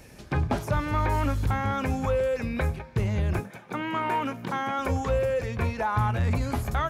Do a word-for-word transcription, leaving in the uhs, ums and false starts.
But I'm gonna find a way to make it better. I'm gonna find a way to get out of here. Start